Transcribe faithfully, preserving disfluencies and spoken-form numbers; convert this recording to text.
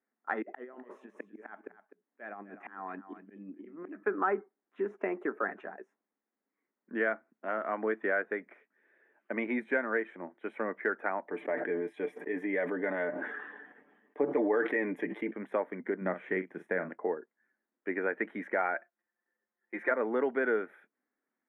I, I almost just think you have to have to bet on the talent, even even if it might just tank your franchise. Yeah, uh, I'm with you. I think, I mean, he's generational, just from a pure talent perspective. It's just, is he ever going to put the work in to keep himself in good enough shape to stay on the court? Because I think he's got, he's got a little bit of